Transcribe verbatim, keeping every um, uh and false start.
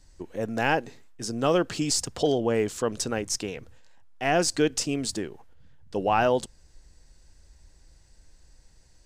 And that is another piece to pull away from tonight's game. As good teams do, the Wild